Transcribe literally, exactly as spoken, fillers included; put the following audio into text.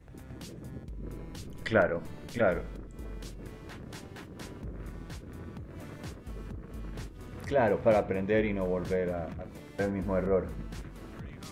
Claro, claro, claro, para aprender y no volver a, a cometer el mismo error.